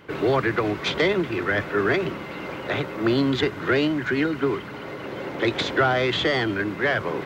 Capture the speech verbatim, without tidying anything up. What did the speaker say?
The water don't stand here after rain. That means it drains real good. Takes dry sand and gravel